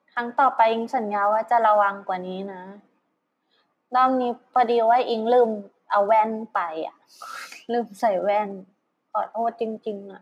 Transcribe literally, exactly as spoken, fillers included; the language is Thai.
ครั้งต่อไปอิงสัญญาว่าจะระวังกว่านี้นะรอบนี้พอดีว่าอิงลืมเอาแว่นไปอ่ะลืมใส่แว่นขอโทษจริงๆอ่ะ